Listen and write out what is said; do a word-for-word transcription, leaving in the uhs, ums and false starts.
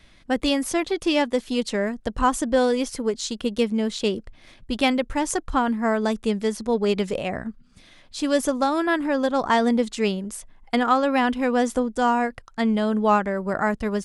But the uncertainty of the future, the possibilities to which she could give no shape, began to press upon her like the invisible weight of air. She was alone on her little island of dreams, and all around her was the dark, unknown water where Arthur was